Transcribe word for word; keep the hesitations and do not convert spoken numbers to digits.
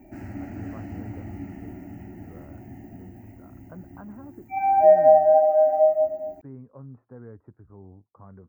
And and how's it been being unstereotypical kind of